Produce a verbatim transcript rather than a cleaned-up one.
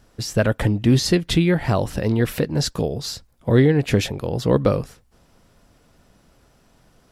that are conducive to your health and your fitness goals, or your nutrition goals, or both,